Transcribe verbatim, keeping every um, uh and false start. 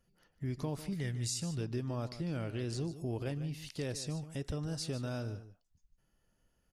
lui confie la mission de démanteler un réseau aux ramifications internationales.